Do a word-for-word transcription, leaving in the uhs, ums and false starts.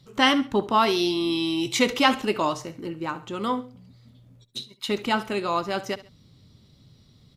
tempo poi cerchi altre cose nel viaggio, no? Cerchi altre cose, altri-